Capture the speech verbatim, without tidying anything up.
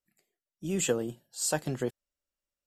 Usually, secondary